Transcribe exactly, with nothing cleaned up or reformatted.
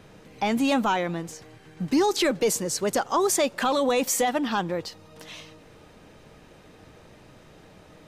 and the environment. Build your business with the OSE ColorWave seven hundred.